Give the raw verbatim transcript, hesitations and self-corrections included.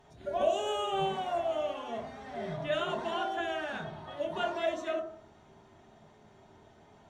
क्या बात है ऊपर भाई।